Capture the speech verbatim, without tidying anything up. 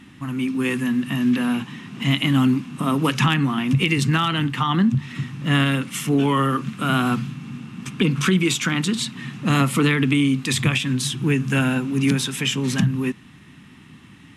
want to meet with and and uh, and, and on uh, what timeline. It is not uncommon uh, for uh, in previous transits uh, for there to be discussions with uh, with U S officials and with